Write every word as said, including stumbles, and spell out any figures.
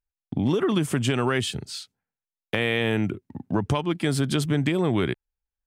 literally for generations. And Republicans have just been dealing with it.